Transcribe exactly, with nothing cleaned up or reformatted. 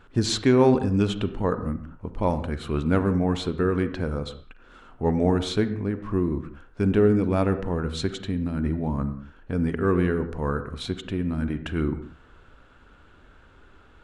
His skill in this department of politics was never more severely tasked or more signally proved than during the latter part of sixteen ninety-one and the earlier part of sixteen ninety-two.